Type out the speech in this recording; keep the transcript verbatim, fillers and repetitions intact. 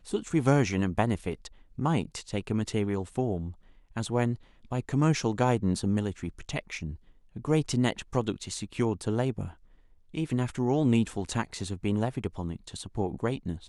Such reversion and benefit might take a material form, as when, by commercial guidance and military protection, a greater net product is secured to labour, even after all needful taxes have been levied upon it to support greatness.